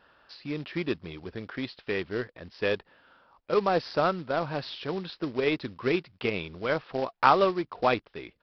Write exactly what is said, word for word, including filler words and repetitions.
He entreated me with increased favour, and said, O my son, thou hast shown us the way to great gain, wherefore Allah requite thee.